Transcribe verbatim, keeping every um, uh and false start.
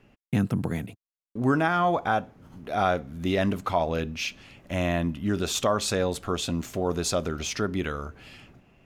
Anthem branding? We're now at uh, the end of college, and you're the star salesperson for this other distributor.